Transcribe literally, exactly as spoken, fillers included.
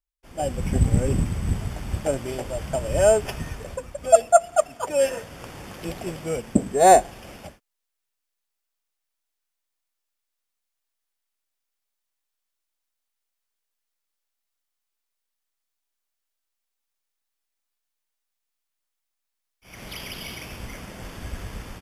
Not even trigger ready. That's what it means, like, come out. Good. It's good. This is good. Yeah.